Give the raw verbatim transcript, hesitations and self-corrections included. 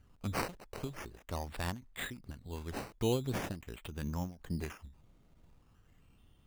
In such cases, galvanic treatment will restore the center to the normal condition.